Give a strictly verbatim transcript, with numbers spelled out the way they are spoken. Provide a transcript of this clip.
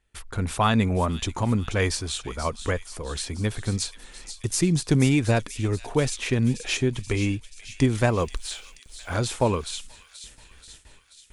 confining one to commonplaces without breadth or significance, it seems to me that your question should be developed as follows.